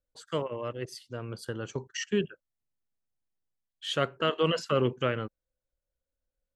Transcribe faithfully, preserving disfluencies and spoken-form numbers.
Moskova var eskiden mesela çok güçlüydü. Shakhtar Donetsk var Ukrayna'da.